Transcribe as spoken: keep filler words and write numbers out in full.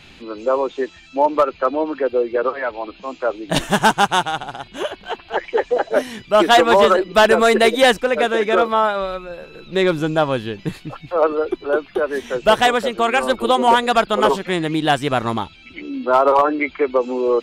زنده باشید. ما هم برای تمام گدایگرای افغانستان تبریک با خیر باشید. برای مایندگی از کل گدایگرا ما میگم زنده باشید. با خیر باشید. کارگر صاحب کدام آهنگ براتون نشر کنید می لحظه برنامه؟ در آهنگی که به